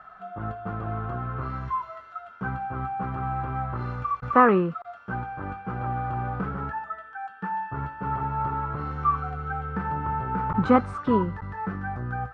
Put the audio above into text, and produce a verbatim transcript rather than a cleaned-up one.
Sorry. Jet ski.